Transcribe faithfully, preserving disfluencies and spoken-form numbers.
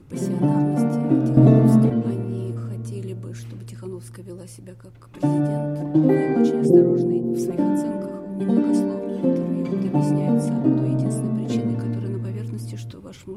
Пассионарности Тихановской. Они хотели бы, чтобы Тихановская вела себя как президент, очень осторожный в своих оценках, немногословный. И вот объясняется той единственной причиной, которая на поверхности, что ваш муж